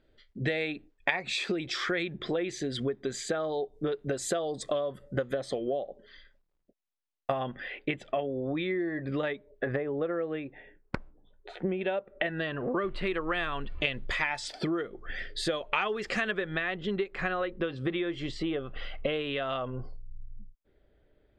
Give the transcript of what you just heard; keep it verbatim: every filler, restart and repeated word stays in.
they actually trade places with the cell the, the cells of the vessel wall. Um it's a weird, like, they literally meet up and then rotate around and pass through. So I always kind of imagined it kind of like those videos you see of a um